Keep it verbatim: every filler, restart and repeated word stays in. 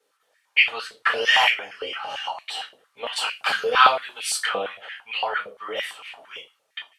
It was glaringly hot, not a cloud in the sky, nor a breath of wind.